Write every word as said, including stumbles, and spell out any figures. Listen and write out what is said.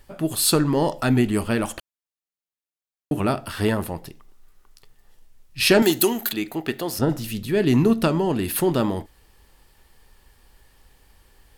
pour seulement améliorer leur pratique, pour la réinventer. Jamais donc les compétences individuelles et notamment les fondamentaux